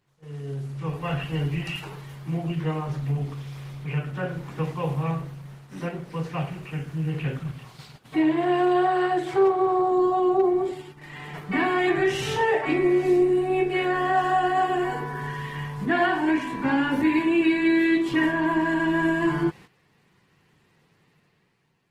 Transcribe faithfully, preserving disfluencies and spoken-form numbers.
To właśnie dziś mówi do nas Bóg, że ten, kto kocha, ten potrafi cierpliwie czekać. Jezus, najwyższe imię, nasz Zbawiciel.